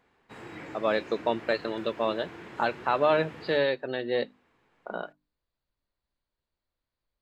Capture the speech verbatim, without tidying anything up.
আবার একটু কম প্রাইসের মধ্যে পাওয়া যায়। আর খাবার হচ্ছে এখানে যে